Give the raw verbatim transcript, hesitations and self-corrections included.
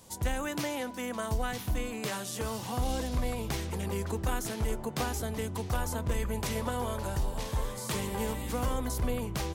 Stay with me and be my wifey as you're holding me. Inandikupasa, ndikupasa, ndikupasa, baby, ntima wanga. Can you promise me